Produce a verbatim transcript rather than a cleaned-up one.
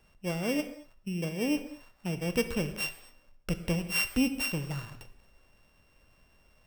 Well, no, I want a place, but don't speak so loud.